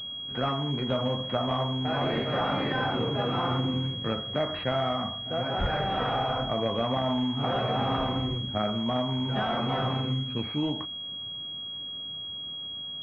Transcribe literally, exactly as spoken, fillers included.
प्रत्यक्ष अवगमम धर्मम सुसुख